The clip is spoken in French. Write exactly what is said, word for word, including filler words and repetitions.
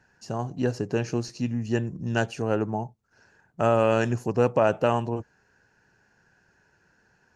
Il y a certaines choses qui lui viennent naturellement. Euh, il ne faudrait pas attendre